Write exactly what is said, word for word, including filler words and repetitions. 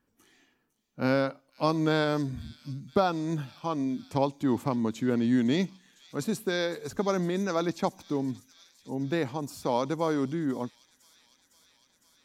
Eh, han, eh, Ben, han talte jo tjuefem juni, og jeg, synes det, jeg skal bare minne veldig kjapt om, om det han sa. Det var jo du...